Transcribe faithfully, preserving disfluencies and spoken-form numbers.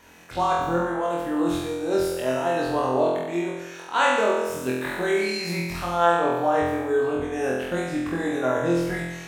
Clock for everyone if you're listening to this, and I just want to welcome you. I know this is a crazy time of life that we're living in, a crazy period in our history,